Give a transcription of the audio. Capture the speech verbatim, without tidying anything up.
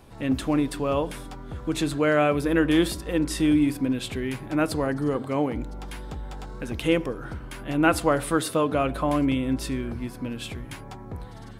in twenty twelve, which is where I was introduced into youth ministry, and that's where I grew up going as a camper. And that's where I first felt God calling me into youth ministry.